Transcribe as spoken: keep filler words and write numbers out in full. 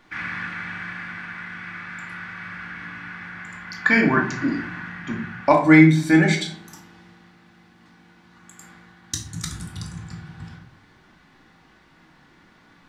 Okay, we're the upgrade finished.